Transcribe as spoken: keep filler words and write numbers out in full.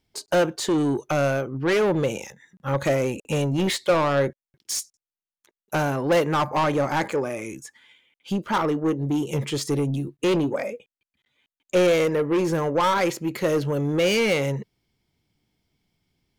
up to a real man, okay, and you start uh, letting off all your accolades, he probably wouldn't be interested in you anyway. And the reason why is because when men